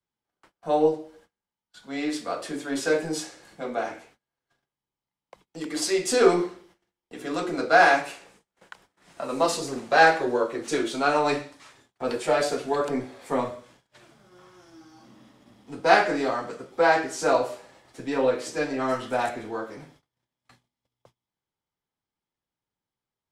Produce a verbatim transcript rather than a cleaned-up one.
hold, squeeze about two, three seconds, come back. You can see too, if you look in the back, how the muscles in the back are working too. So not only are the triceps working from the back of the arm, but the back itself, to be able to extend the arms back, is working.